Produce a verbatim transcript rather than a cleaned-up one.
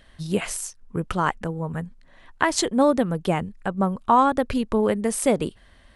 "Yes," replied the woman. "I should know them again among all the people in the city."